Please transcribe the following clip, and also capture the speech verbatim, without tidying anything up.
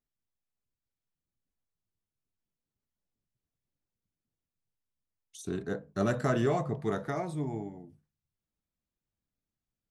Sei. É- Ela é carioca, por acaso?